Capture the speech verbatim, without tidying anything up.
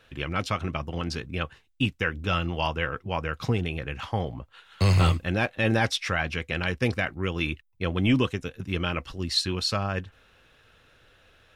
I'm not talking about the ones that, you know, eat their gun while they're while they're cleaning it at home. Mm-hmm. Um, and that and that's tragic. And I think that really, you know, when you look at the, the amount of police suicide,